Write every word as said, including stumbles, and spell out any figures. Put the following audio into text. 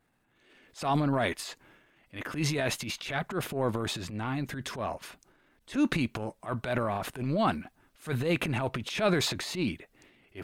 Solomon writes in Ecclesiastes chapter four, verses nine through twelve, "Two people are better off than one, for they can help each other succeed. If